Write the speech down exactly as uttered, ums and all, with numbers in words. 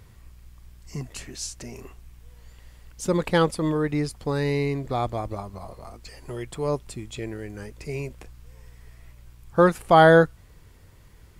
Interesting. Some accounts of Meridia's plane, blah, blah, blah, blah, blah. January twelfth to January nineteenth. Hearth fire